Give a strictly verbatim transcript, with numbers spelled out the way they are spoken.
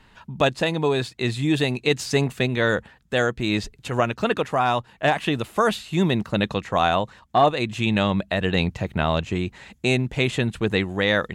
But Sangamo is, is using its zinc finger therapies to run a clinical trial, actually the first human clinical trial of a genome editing technology in patients with a rare